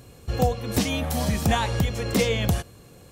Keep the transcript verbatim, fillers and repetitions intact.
For them see who does not give a damn.